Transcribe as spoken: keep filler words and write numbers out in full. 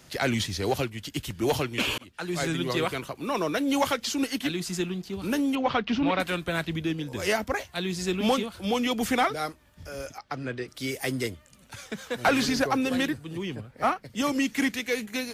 ci Aliou Cissé waxal ñu ci équipe bi waxal ñu ci Aliou Cissé luñ ci wax non non nañ ñu waxal ci suñu équipe Aliou Cissé luñ ci wax nañ ñu waxal ci suñu moo raté woon penalty bi deux mille deux et après Aliou Cissé luñ ci wax moo yóbbu final am na de kii ay njeñ Aliou Cissé am na mérite ah yow mi critiquer